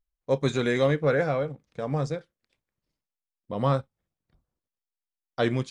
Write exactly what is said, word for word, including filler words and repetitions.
O pues yo le digo a mi pareja, bueno, ¿qué vamos a hacer? Vamos a... Hay muchas